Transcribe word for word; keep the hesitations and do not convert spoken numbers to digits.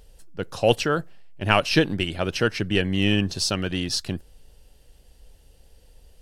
the culture and how it shouldn't be, how the church should be immune to some of these con-